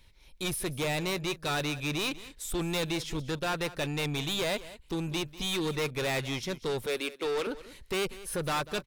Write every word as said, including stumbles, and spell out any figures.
इस गैह्ने दी कारीगिरी सुन्ने दी शुद्धता दे कन्नै मिलियै तुं'दी धी ओह्दे ग्रेजुएशन तोह्फे दी टौह्र ते सदाकत